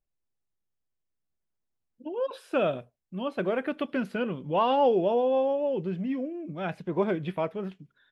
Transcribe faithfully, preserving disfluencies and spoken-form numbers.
Nossa! Nossa, agora que eu tô pensando. Uau, uau, uau, uau, uau, dois mil e um. Ah, você pegou de fato.